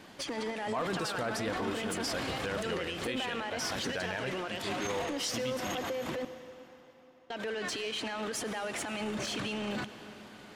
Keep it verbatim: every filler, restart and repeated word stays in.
Marvin describes the evolution of the psychotherapy organization as psychodynamic, behavioral, C B T. La biologie și ne-am vrut să dau examen și din